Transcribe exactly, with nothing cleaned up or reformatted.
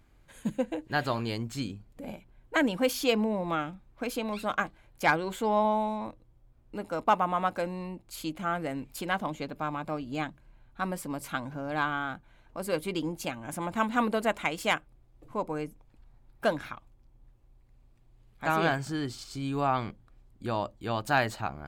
那种年纪。对，那你会羡慕吗？会羡慕说，啊，假如说那个爸爸妈妈跟其他人、其他同学的爸妈都一样，他们什么场合啦，或者有去领奖啊什么，他们他们都在台下，会不会更好？当然是希望有有在场啊。